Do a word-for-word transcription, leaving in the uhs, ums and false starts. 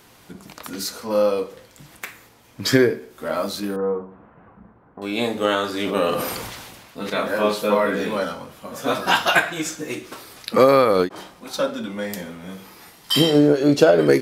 This club. Ground Zero. We in Ground Zero. Look how fucked up it is. You might not want to fuck up. You say. Uh. What y'all do to Mayhem, man? We tried to make